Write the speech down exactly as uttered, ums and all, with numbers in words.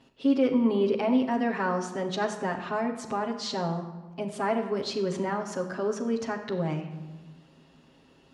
He didn't need any other house than just that hard spotted shell, inside of which he was now so cozily tucked away.